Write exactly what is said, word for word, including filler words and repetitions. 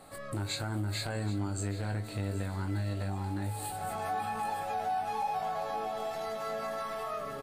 نشه نشه مازیگر که لیوانه لیوانه